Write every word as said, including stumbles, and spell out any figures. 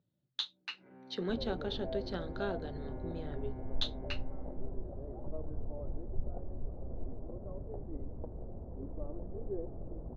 Kimwe kyakashatu ekyankaaga ni makumi abiri.